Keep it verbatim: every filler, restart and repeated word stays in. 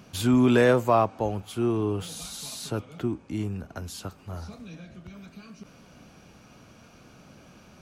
Zu le vapawng cu satuh in an sak hna.